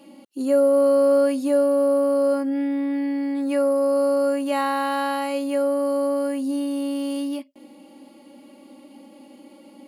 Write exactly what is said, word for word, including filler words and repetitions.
yo yun yo ya yo yi